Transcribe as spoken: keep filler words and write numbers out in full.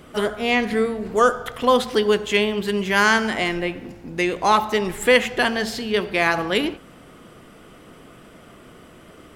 Andrew worked closely with James and John, and they, they often fished on the Sea of Galilee.